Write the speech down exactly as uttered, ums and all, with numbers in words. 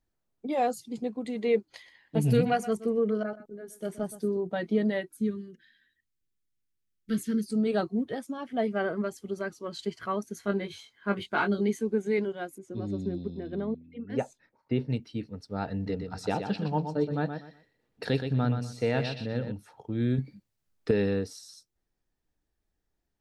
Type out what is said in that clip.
Ja, das finde ich eine gute Idee. Hast du Mhm. irgendwas, was du, wo du sagen würdest, das hast du bei dir in der Erziehung, was fandest du mega gut erstmal? Vielleicht war da irgendwas, wo du sagst, boah, das sticht raus, das fand ich, habe ich bei anderen nicht so gesehen oder das ist irgendwas, was mir gut in Erinnerung geblieben Mm, ja, ist? definitiv. Und zwar in dem asiatischen Raum, sag ich mal, kriegt man sehr schnell und früh das